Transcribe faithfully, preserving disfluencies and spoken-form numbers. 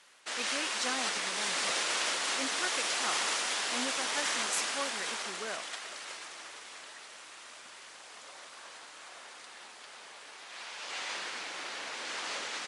a great giant of a woman, in perfect health, and with a husband to support her if he will.